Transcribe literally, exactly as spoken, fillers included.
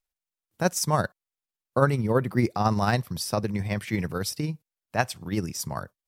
That's smart. Earning your degree online from Southern New Hampshire University? That's really smart.